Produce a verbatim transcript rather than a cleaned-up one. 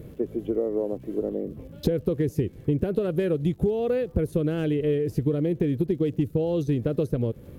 festeggerò a Roma sicuramente. Certo che sì. Intanto davvero di cuore, personali e sicuramente di tutti quei tifosi, intanto stiamo